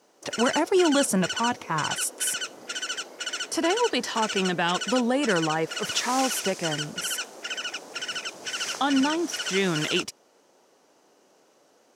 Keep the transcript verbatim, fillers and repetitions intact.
wherever you listen to podcasts. Today we'll be talking about the later life of Charles Dickens. On ninth of June, eighteen